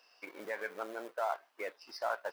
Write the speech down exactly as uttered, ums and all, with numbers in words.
India गठबंधन का की अच्छी साख